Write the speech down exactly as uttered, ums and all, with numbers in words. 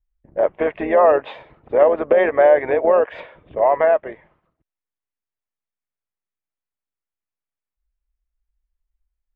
at fifty yards. So that was a Betamax, and it works, so I'm happy.